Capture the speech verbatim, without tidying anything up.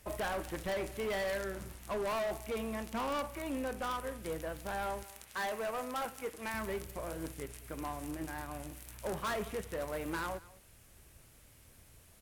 walked out to take the air, a-walking and talking, the daughter did a vow, I will and must get married, for the fit's come on me now. Oh, hush, you silly mouse.